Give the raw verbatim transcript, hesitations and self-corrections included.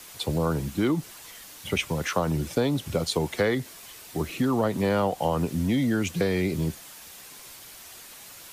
to learn and do, especially when I try new things, but that's okay. We're here right now on New Year's Day, and